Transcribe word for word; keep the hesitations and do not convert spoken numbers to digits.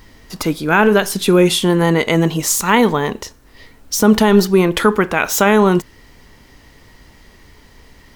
to take you out of that situation, and then and then he's silent. Sometimes we interpret that silence